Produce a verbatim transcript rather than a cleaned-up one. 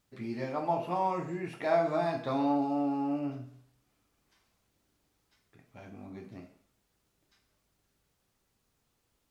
Puis les ramassons jusqu'à vingt ans. Puis frère mon guetin.